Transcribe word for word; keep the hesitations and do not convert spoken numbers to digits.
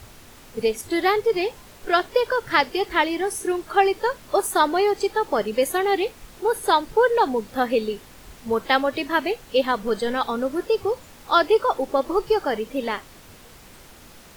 Restaurant रे प्रत्येक खाद्य थालीर श्रृंखलित और समयोचित परिवेषण रे मु संपूर्ण मुग्ध हेली। मोटामोटी भावे एहा भोजन अनुभूति को अधिक उपभोग्य करिथिला।